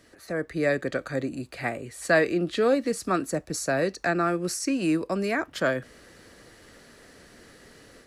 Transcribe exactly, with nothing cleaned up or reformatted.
therapy yoga dot co dot uk. So enjoy this month's episode and I will see you on the outro.